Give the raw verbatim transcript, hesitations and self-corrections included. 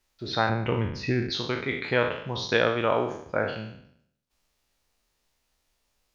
Zu seinem Domizil zurückgekehrt, musste er wieder aufbrechen.